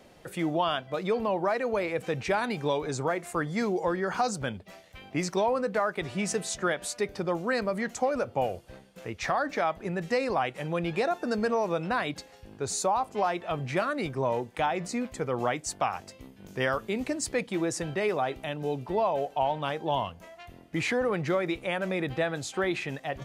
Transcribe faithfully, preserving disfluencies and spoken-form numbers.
if you want, but you'll know right away if the Johnny Glow is right for you or your husband. These glow-in-the-dark adhesive strips stick to the rim of your toilet bowl. They charge up in the daylight, and when you get up in the middle of the night, the soft light of Johnny Glow guides you to the right spot. They are inconspicuous in daylight and will glow all night long. Be sure to enjoy the animated demonstration at